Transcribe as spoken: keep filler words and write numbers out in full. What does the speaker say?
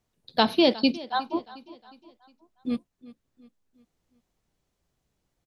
काफी अच्छी थी ना वो। हम्म,